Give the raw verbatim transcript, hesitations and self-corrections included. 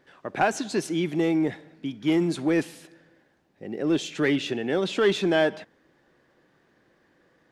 Our passage this evening begins with an illustration, an illustration that